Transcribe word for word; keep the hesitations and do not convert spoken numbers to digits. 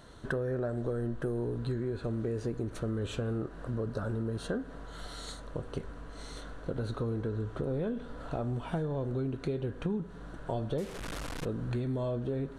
tutorial I'm going to give you some basic information about the animation. Okay, let us go into the tutorial. um, how I'm going to create a two object, a game object